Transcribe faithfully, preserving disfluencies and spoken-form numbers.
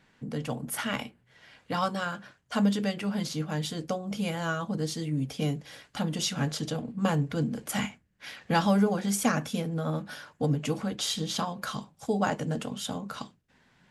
那种菜。然后呢，他们这边就很喜欢是冬天啊，或者是雨天，他们就喜欢吃这种慢炖的菜。然后如果是夏天呢，我们就会吃烧烤，户外的那种烧烤。